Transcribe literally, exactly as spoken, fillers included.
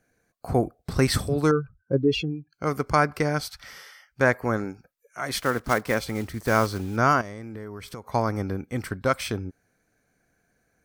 quote, placeholder edition of the podcast. Back when I started podcasting in two thousand nine, they were still calling it an introduction.